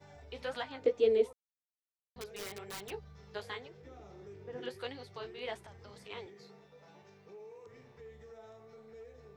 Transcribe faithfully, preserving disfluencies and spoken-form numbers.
Y entonces la gente tiene, los conejos viven un año, dos años, pero los conejos pueden vivir hasta doce años.